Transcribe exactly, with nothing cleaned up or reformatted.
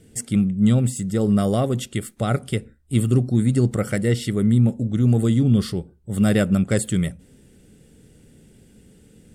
днем сидел на лавочке в парке и вдруг увидел проходящего мимо угрюмого юношу в нарядном костюме.